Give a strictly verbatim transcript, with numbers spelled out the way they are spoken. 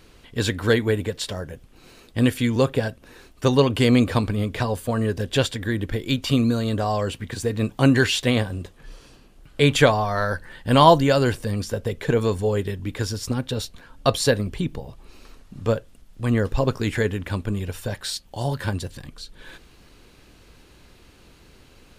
is a great way to get started. And if you look at the little gaming company in California that just agreed to pay eighteen million dollars because they didn't understand H R and all the other things that they could have avoided, because it's not just upsetting people, but when you're a publicly traded company, it affects all kinds of things.